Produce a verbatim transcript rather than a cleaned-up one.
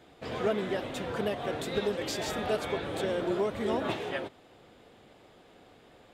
running yet to connect that to the Linux system. That's what uh, we're working on. Yeah.